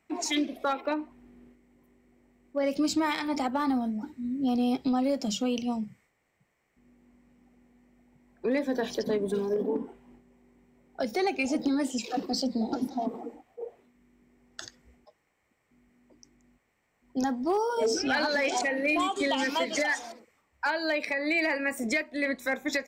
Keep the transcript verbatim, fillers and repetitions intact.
ايش عندك طاقة؟ ولك مش معي، أنا تعبانة والله، يعني مريضة شوي اليوم. وليه فتحتي طيب زمان؟ قلت لك اجتني مسج فرفشتني أصلا. نبوش الله يخلي لك المسجات، الله يخلي لها المسجات اللي بتفرفشك